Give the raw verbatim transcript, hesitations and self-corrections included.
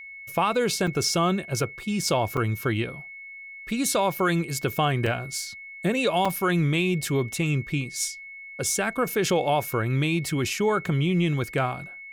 The Father sent the Son as a peace offering for you. Peace offering is defined as any offering made to obtain peace, a sacrificial offering made to assure communion with God.